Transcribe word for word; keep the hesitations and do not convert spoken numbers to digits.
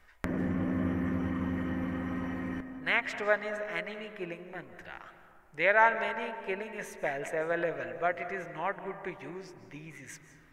Next one is enemy killing mantra. There are many killing spells available, but it is not good to use these